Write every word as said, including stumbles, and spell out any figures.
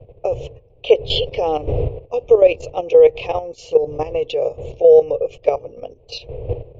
of Ketchikan operates under a council-manager form of government.